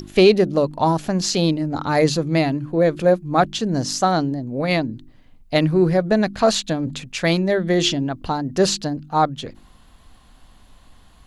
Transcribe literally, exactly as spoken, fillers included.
faded look often seen in the eyes of men who have lived much in the sun and wind, and who have been accustomed to train their vision upon distant objects.